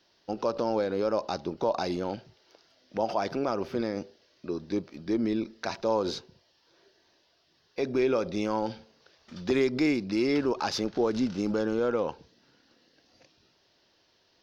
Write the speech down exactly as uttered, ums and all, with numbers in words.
Encore ouais yoro atunko ayon. Bon ko akinga ro fine do deux mille quatorze. Egbe lo dion drege de ro asinpo oji din benu yoro.